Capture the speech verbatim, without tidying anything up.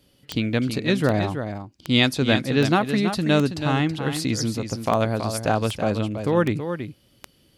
kingdom, kingdom to Israel. To Israel. He answered he them, answered It is them, not for you to know the times or seasons that the Father has established by his own authority.